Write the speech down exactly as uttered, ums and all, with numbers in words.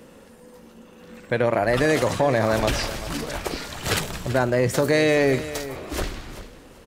Pero rarete de cojones, además. En plan, de esto que...